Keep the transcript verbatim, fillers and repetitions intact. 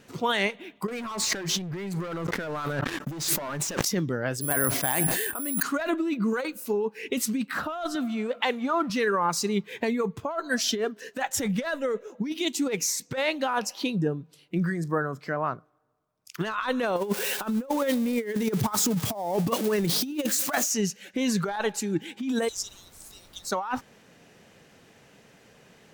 plant Greenhouse Church in Greensboro, North Carolina this fall in September, as a matter of fact. I'm incredibly grateful. It's because of you and your generosity and your partnership that together we get to expand God's kingdom in Greensboro, North Carolina. Now, I know I'm nowhere near the Apostle Paul, but when he expresses his gratitude, he lays it on thick. So I